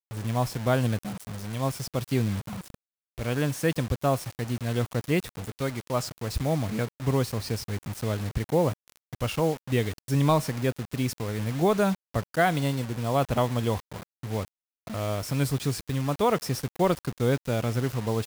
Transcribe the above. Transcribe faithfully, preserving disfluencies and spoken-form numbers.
занимался бальными танцами, занимался спортивными танцами. Параллельно с этим пытался ходить на легкую атлетику. В итоге к классу к восьмому я бросил все свои танцевальные приколы и пошел бегать. Занимался где-то три с половиной года, пока меня не догнала травма легкого. Вот. Со мной случился пневмоторакс. Если коротко, то это разрыв оболочки